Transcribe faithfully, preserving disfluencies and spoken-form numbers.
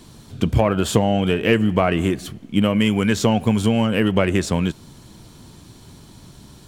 the part of the song that everybody hits. You know what I mean? When this song comes on, everybody hits on this.